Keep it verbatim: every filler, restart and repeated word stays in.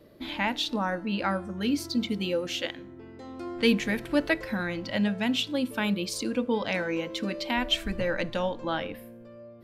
Hatched larvae are released into the ocean. They drift with the current and eventually find a suitable area to attach for their adult life.